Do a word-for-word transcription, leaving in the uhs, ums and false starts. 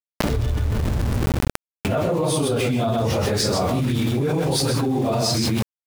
Na prohlasu začíná pořad, jak se vám líbí, u jeho poslechu vás vítá